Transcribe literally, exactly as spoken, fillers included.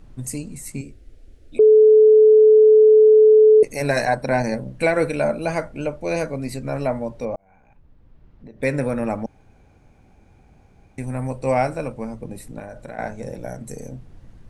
Sí, sí. En la, atrás, eh, claro que la, la, la puedes acondicionar la moto. a- Depende, bueno, la moto. Si es una moto alta, lo puedes acondicionar atrás y adelante.